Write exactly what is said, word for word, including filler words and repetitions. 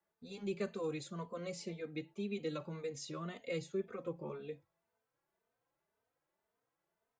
Gli indicatori sono connessi agli obiettivi della Convenzione e ai suoi protocolli.